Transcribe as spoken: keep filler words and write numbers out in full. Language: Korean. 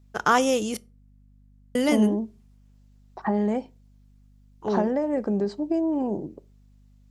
아예 이 발레는? 음, 발레? 어. 발레를 근데 속인